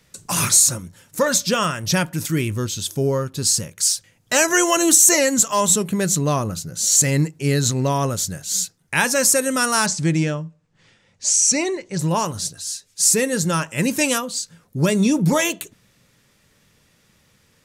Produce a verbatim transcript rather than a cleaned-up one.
Awesome. First John chapter three, verses four to six. Everyone who sins also commits lawlessness. Sin is lawlessness. As I said in my last video, sin is lawlessness. Sin is not anything else. When you break